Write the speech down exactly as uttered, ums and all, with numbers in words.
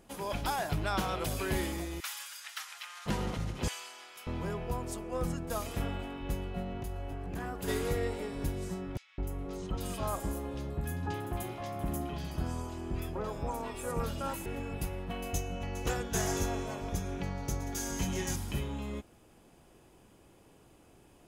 for I am not afraid. Where once was a dark, now there's so far. Where once there was nothing, but now you give me.